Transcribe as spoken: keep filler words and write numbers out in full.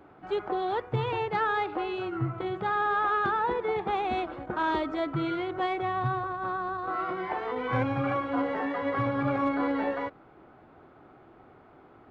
मुझको तेरा ही इंतजार है, आजा दिलबरा।